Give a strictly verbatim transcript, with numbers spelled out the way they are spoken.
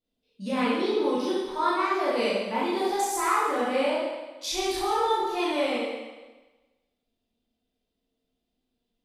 یعنی این موجود پا نداره ولی دو تا سر داره؟ چطور ممکنه؟